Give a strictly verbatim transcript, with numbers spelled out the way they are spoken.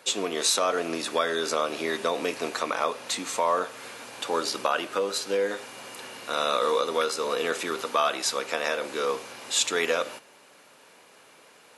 When you're soldering these wires on here, don't make them come out too far towards the body post there, uh, or otherwise they'll interfere with the body. So I kind of had them go straight up.